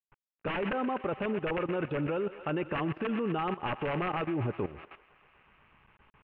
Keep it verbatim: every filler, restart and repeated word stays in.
કાયદામાં પ્રથમ governor general અને કાઉન્સિલનું નામ આપવામાં આવ્યું હતું.